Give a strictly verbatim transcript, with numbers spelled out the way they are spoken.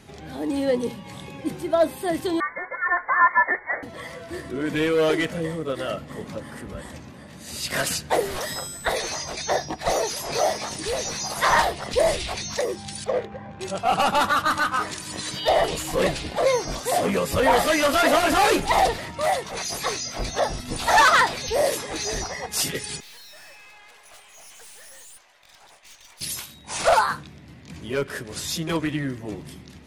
兄上に一番最初に腕を上げたようだな、琥珀丸。しかし遅い遅い遅い遅い遅い遅い遅いちれよくも忍び流奥義